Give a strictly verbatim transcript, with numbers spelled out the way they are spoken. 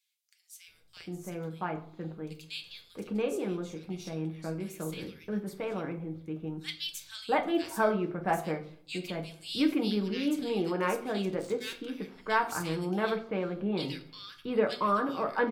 Kinsey replied simply. The Canadian looked at Kinsey and shrugged his shoulders. It was the sailor in him speaking. Let me tell you, Professor, he said, you can believe me when I tell you that this piece of scrap iron will never sail again, either on or under